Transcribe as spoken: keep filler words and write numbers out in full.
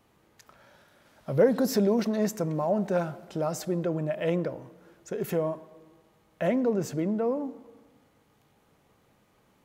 A very good solution is to mount the glass window in an angle. So if you angle this window